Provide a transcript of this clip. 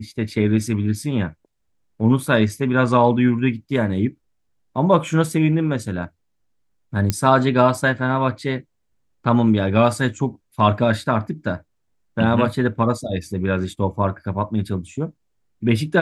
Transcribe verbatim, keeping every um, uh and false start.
işte çevresi bilirsin ya. Onun sayesinde biraz aldı yürüdü gitti yani Eyüp. Ama bak şuna sevindim mesela. Hani sadece Galatasaray Fenerbahçe tamam ya Galatasaray çok farkı açtı artık da. Hı hı. Fenerbahçe'de para sayesinde biraz işte o farkı kapatmaya çalışıyor. Beşiktaş